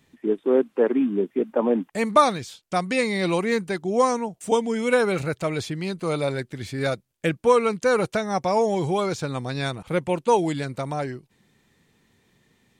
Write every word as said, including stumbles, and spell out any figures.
Y eso es terrible, ciertamente. En Banes, también en el oriente cubano, fue muy breve el restablecimiento de la electricidad. El pueblo entero está en apagón hoy jueves en la mañana, reportó William Tamayo.